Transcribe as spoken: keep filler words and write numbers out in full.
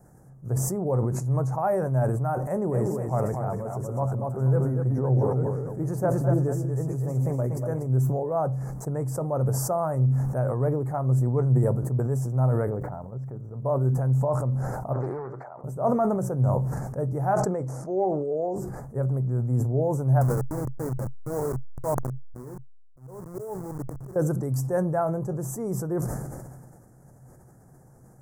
The seawater, which is much higher than that, is not anyways part of the Kaaba. It's a makam, whenever you can drill water. You just have to do this interesting thing by extending the small rod to make somewhat of a sign that a regular Karmelis you wouldn't be able to, but this is not a regular Karmelis because it's above the ten tfachim of the ear of the Karmelis. The other mandam said no, that you have to make four walls, you have to make these walls and have a four tfachim. And those walls will be as if they extend down into the sea, so therefore